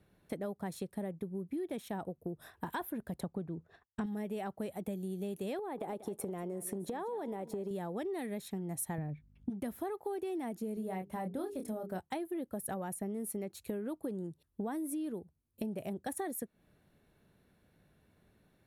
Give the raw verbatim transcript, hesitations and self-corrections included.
ta ɗauka shekarar dubu biyu da sha uku a Afirka ta Kudu. Amma dai akwai dalilai da yawa da ake tunanin sun jawo wa Najeriya wannan rashin nasarar. Da farko dai Najeriya ta doke tawagar Ivory Coast a wasanninsu na cikin rukuni one zero, inda 'yan ƙasar suka